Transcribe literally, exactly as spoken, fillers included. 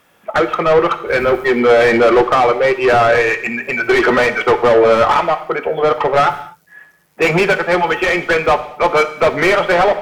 uitgenodigd en ook in de, in de lokale media in, in de drie gemeentes ook wel uh, aandacht voor dit onderwerp gevraagd. Ik denk niet dat ik het helemaal met je eens ben dat, dat, dat meer dan de helft